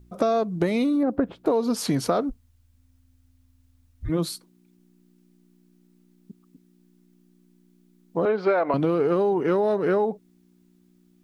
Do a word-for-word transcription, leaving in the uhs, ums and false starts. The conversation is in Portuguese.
tá bem apetitoso assim, sabe? Meus- Pois é, mano. Eu, eu, eu, eu